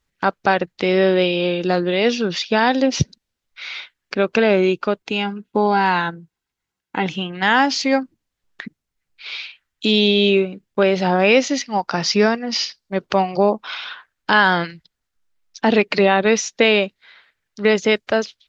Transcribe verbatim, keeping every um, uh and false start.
Aparte de las redes sociales, creo que le dedico tiempo a, al gimnasio y pues a veces, en ocasiones, me pongo a, a recrear este recetas